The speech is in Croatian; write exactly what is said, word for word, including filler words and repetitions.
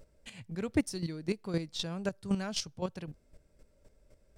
grupicu ljudi koji će onda tu našu potrebu